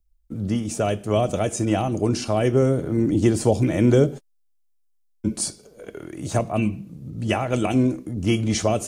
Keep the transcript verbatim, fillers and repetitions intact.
die ich seit ja, dreizehn Jahren rund schreibe, jedes Wochenende. Und ich habe am jahrelang gegen die schwarze